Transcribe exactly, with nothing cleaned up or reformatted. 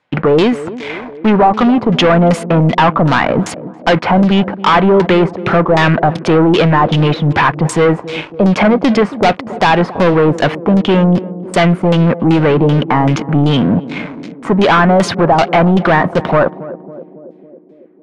Ways, we welcome you to join us in Alchemize, our ten-week audio-based program of daily imagination practices intended to disrupt status quo ways of thinking, sensing, relating, and being. To be honest, without any grant support